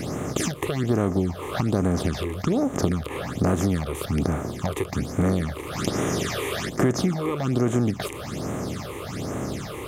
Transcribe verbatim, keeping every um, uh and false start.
테이프라고 한다는 사실도 저는 나중에 알았습니다. 어쨌든 네. 그 친구가 만들어준